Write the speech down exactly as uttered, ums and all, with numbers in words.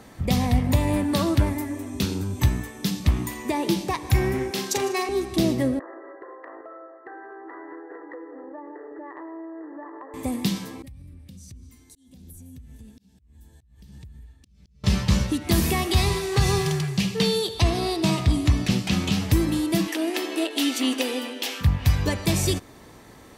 誰もが大胆じゃないけど人影も見えない海の声で意地で私